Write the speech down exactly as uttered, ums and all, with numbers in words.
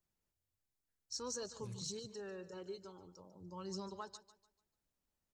sans être obligé de- d'aller dans, dans, dans les endroits